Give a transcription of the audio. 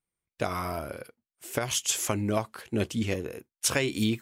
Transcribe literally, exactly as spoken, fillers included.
der først får nok, når de her tre